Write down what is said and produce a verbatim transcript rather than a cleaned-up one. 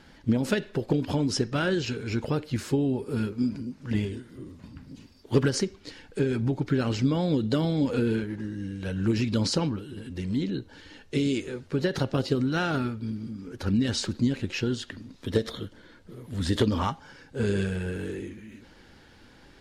Mais en fait, pour comprendre ces pages, je crois qu'il faut euh, les replacer euh, beaucoup plus largement dans euh, la logique d'ensemble d'Émile, et euh, peut-être à partir de là, euh, être amené à soutenir quelque chose que peut-être euh, vous étonnera. Euh,